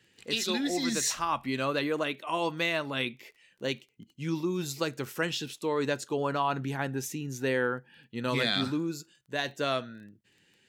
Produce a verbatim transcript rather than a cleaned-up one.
it's it so loses... over the top, you know, that you're like, oh man, like like you lose like the friendship story that's going on behind the scenes there, you know, yeah. like you lose that um